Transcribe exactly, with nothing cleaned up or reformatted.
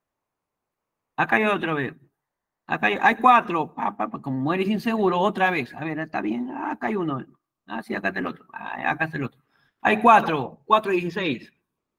Acá hay otro, a ver. Acá hay, hay cuatro. Pa, pa, pa, como mueres inseguro, otra vez. A ver, está bien. Acá hay uno. Ah, sí, acá está el otro. Ah, acá está el otro. Hay cuatro. Cuatro y dieciséis.